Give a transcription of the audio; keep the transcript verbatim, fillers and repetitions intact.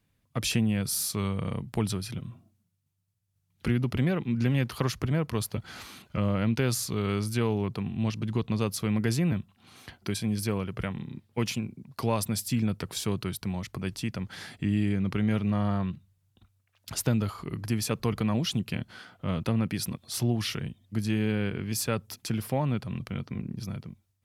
общение с пользователем. Приведу пример. Для меня это хороший пример просто. эм тэ эс сделал, там, может быть, год назад свои магазины. То есть они сделали прям очень классно, стильно так все. То есть ты можешь подойти там и, например, на стендах, где висят только наушники, там написано «слушай», где висят телефоны, там, например, там, не знаю, там